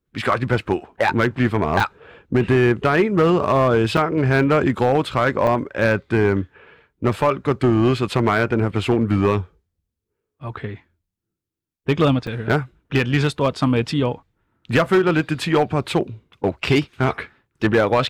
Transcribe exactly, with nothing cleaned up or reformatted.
vi skal også lige passe på. Ja. Det må ikke blive for meget. Ja. Men det, der er en med, og øh, sangen handler i grove træk om, at øh, når folk går døde, så tager mig og den her person videre. Okay. Det glæder mig til at høre. Ja. Bliver det lige så stort som uh, ti år? Jeg føler lidt, det er ti år par to. Okay. Ja. Det bliver Roskilde.